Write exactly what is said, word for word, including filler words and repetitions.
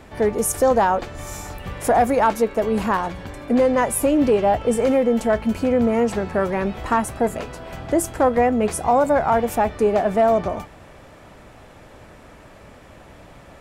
record is filled out for every object that we have, and then that same data is entered into our computer management program, PastPerfect. This program makes all of our artifact data available.